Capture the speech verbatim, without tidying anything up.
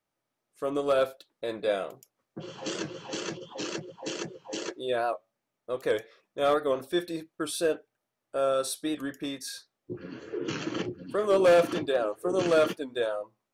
from the left and down. Yeah. Okay. Now we're going fifty percent uh, speed repeats from the left and down, from the left and down.